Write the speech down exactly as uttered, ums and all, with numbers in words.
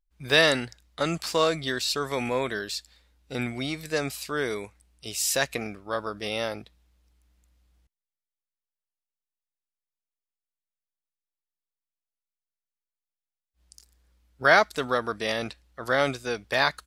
Then unplug your servo motors and weave them through a second rubber band. Wrap the rubber band around the back